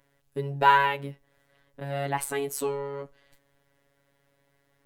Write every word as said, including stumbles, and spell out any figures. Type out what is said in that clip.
une bague, euh, la ceinture.